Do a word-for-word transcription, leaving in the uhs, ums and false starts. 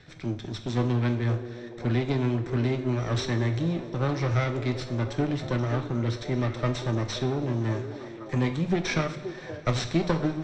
Und insbesondere wenn wir Kolleginnen und Kollegen aus der Energiebranche haben, geht es natürlich dann auch um das Thema Transformation in der Energiewirtschaft. Also es geht darum,